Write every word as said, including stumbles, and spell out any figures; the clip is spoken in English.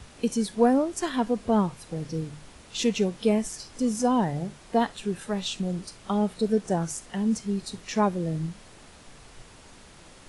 It is well to have a bath ready, should your guest desire that refreshment after the dust and heat of travelling.